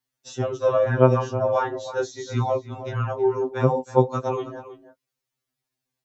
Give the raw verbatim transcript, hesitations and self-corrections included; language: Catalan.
De la Guerra dels Nou Anys, decisió al continent europeu fou Catalunya.